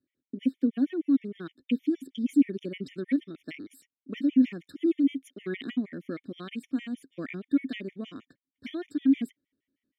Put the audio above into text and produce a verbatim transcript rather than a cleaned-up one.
With the water warming up, it feels easier to get into the rhythm of things. Whether you have twenty minutes or an hour for a Pilates class or outdoor guided walk, Peloton has